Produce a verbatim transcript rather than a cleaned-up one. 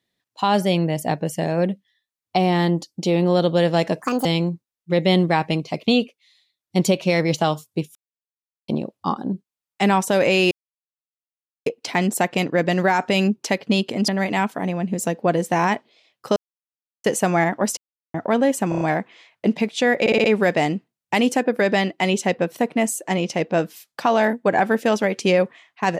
pausing this episode and doing a little bit of like a cleansing, ribbon wrapping technique and take care of yourself before you continue on. And also a ten second ribbon wrapping technique in right now for anyone who's like, what is that? Close it somewhere or stand somewhere or lay somewhere and picture a, a ribbon, any type of ribbon, any type of thickness, any type of color, whatever feels right to you. Have